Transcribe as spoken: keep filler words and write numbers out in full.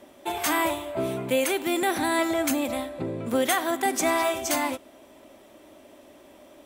हाय तेरे बिना हाल मेरा बुरा होता जाए जाए।